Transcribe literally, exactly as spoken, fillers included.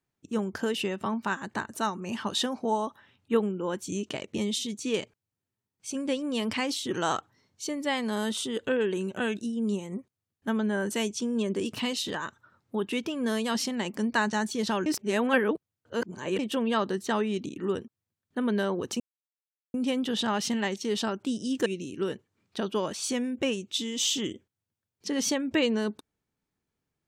用科学方法打造美好生活，用逻辑改变世界。新的一年开始了，现在呢是二零二一年。那么呢，在今年的一开始啊，我决定呢要先来跟大家介绍两个最重要的教育理论。那么呢，我今今天就是要先来介绍第一个理论，叫做先辈知识。这个先辈呢，